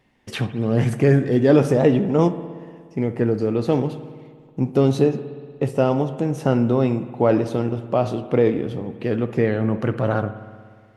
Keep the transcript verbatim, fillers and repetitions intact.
hecho, no es que ella lo sea y yo no, sino que los dos lo somos. Entonces, estábamos pensando en cuáles son los pasos previos o qué es lo que debe uno preparar